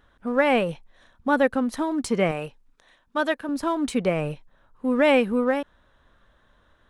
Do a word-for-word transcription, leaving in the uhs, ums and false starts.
Hooray! Mother comes home today. Mother comes home today. Hooray, hooray!